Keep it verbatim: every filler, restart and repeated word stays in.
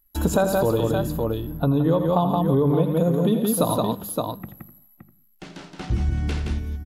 successfully, successfully, and your pump will make a beep sound.